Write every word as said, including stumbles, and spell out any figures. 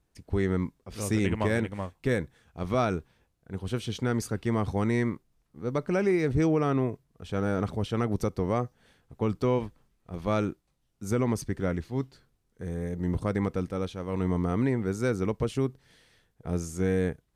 סיכויים הם אפסיים, כן? כן, אבל אני חושב ששני המשחקים האחרונים, ובכללי הבהירו לנו, אנחנו השנה קבוצה טובה, הכל טוב, אבל זה לא מספיק לאליפות, במיוחד עם הטלטלה שעברנו עם המאמנים, וזה, זה לא פשוט, אז